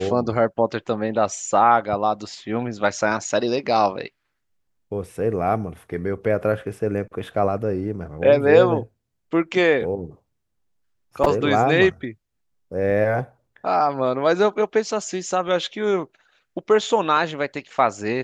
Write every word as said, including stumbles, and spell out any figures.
fã do Harry Potter também, da saga lá dos filmes, vai sair uma série legal, velho. Pô, sei lá, mano. Fiquei meio pé atrás com esse elenco escalado aí, mas É vamos ver, né? mesmo? Por quê? Pô, Por causa sei do lá, mano. Snape? É. Ah, mano, mas eu, eu penso assim, sabe? Eu acho que o, o personagem vai ter que fazer,